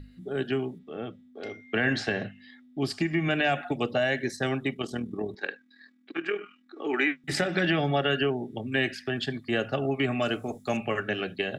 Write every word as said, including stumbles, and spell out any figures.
जो ब्रांड्स हैं, उसकी भी मैंने आपको बताया कि सेवेंटी परसेंट ग्रोथ है। तो जो उड़ीसा का जो हमारा जो हमने एक्सपेंशन किया था, वो भी हमारे को कम पड़ने लग गया है।